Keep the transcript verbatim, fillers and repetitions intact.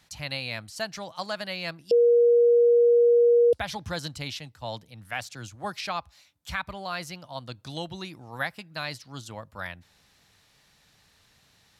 ten a.m. Central, eleven a.m. Eastern. Special presentation called Investors Workshop, capitalizing on the globally recognized resort brand.